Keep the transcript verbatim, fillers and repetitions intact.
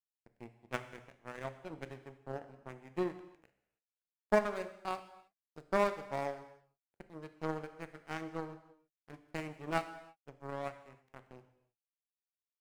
People don't do it very often, but it's important when you do. Following up the side of the bowl, putting the tool at different angles and changing up the variety of tapping.